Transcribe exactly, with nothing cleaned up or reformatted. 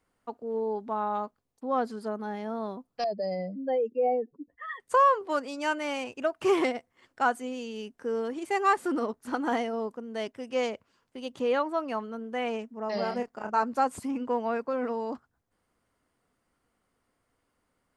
하고 막 도와주잖아요. 네네. 근데 이게 처음 본 인연에 이렇게까지 그 희생할 수는 없잖아요. 근데 그게 그게 개연성이 없는데 뭐라고 해야 네. 될까? 남자 주인공 얼굴로